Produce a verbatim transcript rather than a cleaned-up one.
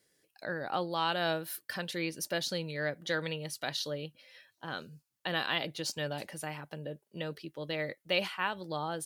or a lot of countries, especially in Europe, Germany especially, um, and I, I just know that because I happen to know people there, they have laws